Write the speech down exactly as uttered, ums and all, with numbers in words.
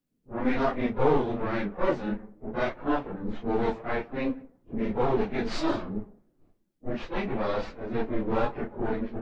We may not be bold right present with that confidence, wherewith I think to be bold against some, which think of us as if we walked according to